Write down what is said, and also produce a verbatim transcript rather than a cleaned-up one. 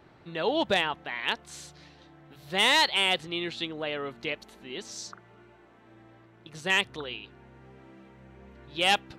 know about that. That adds an interesting layer of depth to this. Exactly. Yep,